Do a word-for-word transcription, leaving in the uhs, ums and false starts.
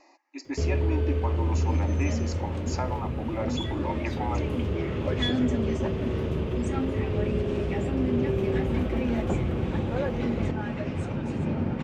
especialmente cuando los holandeses comenzaron a poblar su colonia con alemanes.